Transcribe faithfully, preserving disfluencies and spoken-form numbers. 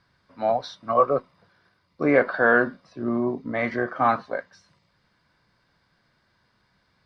most notably occurred through major conflicts.